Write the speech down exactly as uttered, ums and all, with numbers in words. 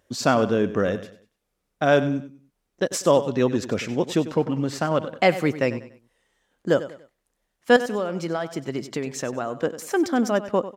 sourdough bread. Um, let's start with the obvious question. What's your problem with sourdough? Everything. Look, first of all, I'm delighted that it's doing so well, but sometimes I put